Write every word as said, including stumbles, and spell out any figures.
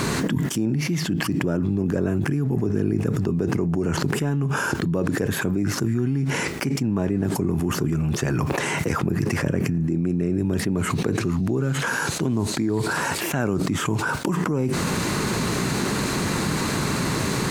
του κίνησης, του τρίτου άλμπουμ των Γκαλαντρίο, που αποτελείται από τον Πέτρο Μπούρα στο πιάνο, τον Μπάμπη Καρασαβίδη στο βιολί και την Μαρίνα Κολοβού στο βιολοντσέλο. Έχουμε και τη χαρά και την τιμή να είναι μαζί μας ο Πέτρος Μπούρας, τον οποίο θα ρωτήσω πώς προέκυψε